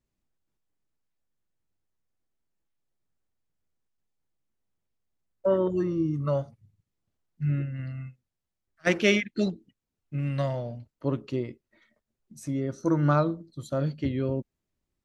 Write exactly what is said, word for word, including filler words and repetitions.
Uy, no. Mm, hay que ir con... No, porque si es formal, tú sabes que yo